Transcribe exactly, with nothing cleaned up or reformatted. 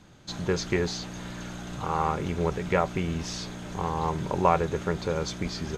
discus, uh, even with the guppies, um, a lot of different uh, species